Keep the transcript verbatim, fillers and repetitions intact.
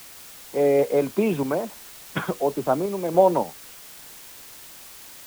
ε, ελπίζουμε ότι θα μείνουμε μόνο